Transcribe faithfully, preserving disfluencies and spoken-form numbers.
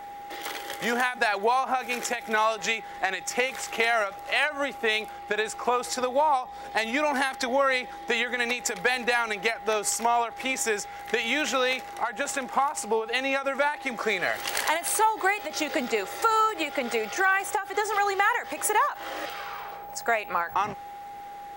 You have that wall hugging technology, and it takes care of everything that is close to the wall, and you don't have to worry that you're going to need to bend down and get those smaller pieces that usually are just impossible with any other vacuum cleaner. And it's so great that you can do food, you can do dry stuff, it doesn't really matter, it picks it up. It's great, Mark. On